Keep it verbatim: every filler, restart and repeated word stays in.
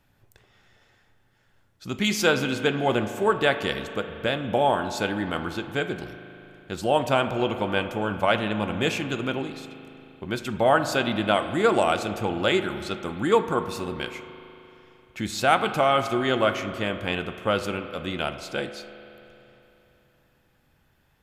So the piece says it has been more than four decades, but Ben Barnes said he remembers it vividly. His longtime political mentor invited him on a mission to the Middle East. What Mister Barnes said he did not realize until later was that the real purpose of the mission, to sabotage the re-election campaign of the President of the United States.